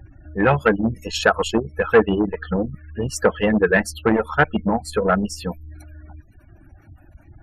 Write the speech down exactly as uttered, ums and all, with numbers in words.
Laurelie est chargée de réveiller le clone, l'historienne de l'instruire rapidement sur la mission.